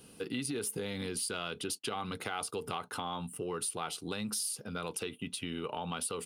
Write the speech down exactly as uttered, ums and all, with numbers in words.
The easiest thing is uh, just johnmccaskill.com forward slash links, and that'll take you to all my social